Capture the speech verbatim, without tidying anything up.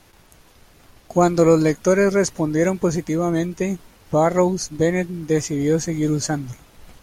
Cuando los lectores respondieron positivamente, Burroughs Bennett decidió seguir usándolo.